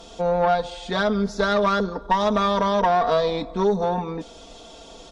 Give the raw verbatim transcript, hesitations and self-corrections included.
والشمس والقمر رأيتهم